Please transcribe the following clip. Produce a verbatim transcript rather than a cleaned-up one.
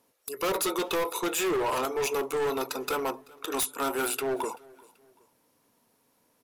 Nie bardzo go to obchodziło, ale można było na ten temat rozprawiać długo.